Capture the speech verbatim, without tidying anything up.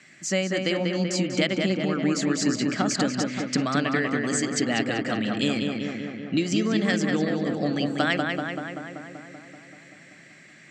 say that they will need to dedicate more resources to customs to monitor illicit tobacco coming in. New Zealand has a goal of only five